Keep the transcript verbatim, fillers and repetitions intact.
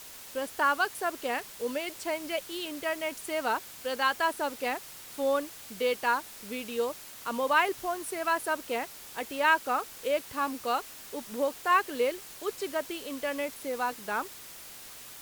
प्रस्तावकसभकेँ उमेद छनि जे ई इंटरनेट सेवा प्रदातासभकेँ phone, data, video आ mobile phone सेवासभकेँ अँटिया कऽ एक ठाम कऽ उपभोक्ताक लेल उच्च गति इंटरनेट सेवाक दाम